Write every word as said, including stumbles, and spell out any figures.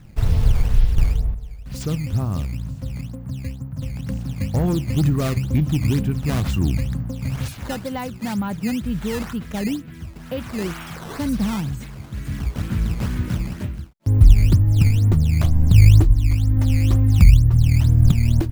Samdhan. All Gujarat integrated classroom. Satellite na માધ્યમથી જોડતી કડી એટલે સંધાન.